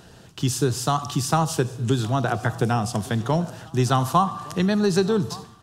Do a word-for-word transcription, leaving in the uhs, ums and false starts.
qui, se sent, qui sentent ce besoin d'appartenance, en fin de compte, les enfants et même les adultes.